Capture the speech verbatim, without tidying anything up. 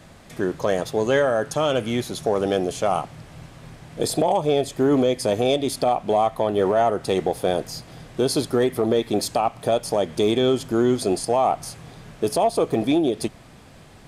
screw clamps. Well, there are a ton of uses for them in the shop. A small hand screw makes a handy stop block on your router table fence. This is great for making stop cuts like dados, grooves, and slots. It's also convenient to